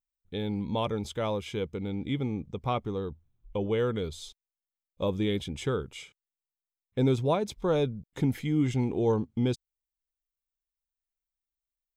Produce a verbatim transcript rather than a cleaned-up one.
in modern scholarship and in even the popular awareness of the ancient church. And there's widespread confusion or mis-